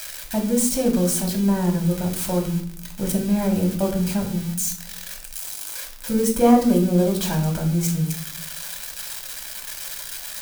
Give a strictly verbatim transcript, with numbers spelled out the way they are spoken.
At this table sat a man of about forty, with a merry and open countenance, who was dandling a little child on his knee.